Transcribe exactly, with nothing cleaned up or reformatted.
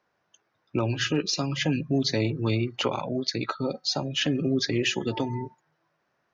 龙氏桑葚乌贼为爪乌贼科桑葚乌贼属的动物。